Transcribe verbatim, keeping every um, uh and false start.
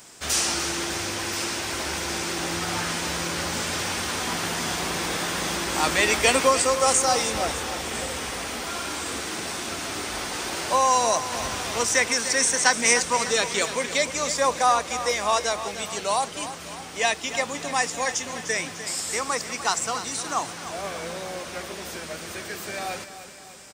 Americano gostou do açaí, mano. Ô, oh, você aqui, não sei se você sabe me responder aqui, ó. Por que que o seu carro aqui tem roda com midlock e aqui que é muito mais forte não tem? Tem uma explicação disso, não? Não, eu quero que você, mas não sei que você acha.